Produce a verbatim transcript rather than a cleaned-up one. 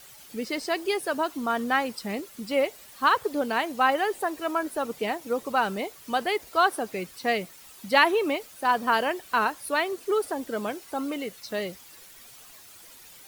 विशेषज्ञसभक माननाय छनि जे हाथ धोनाय वायरल संक्रमणसभकेँ रोकबामे मदति कऽ सकैत छै, जाहिमे साधारण आ स्वाइन फ्लू संक्रमण सम्मिलित छै।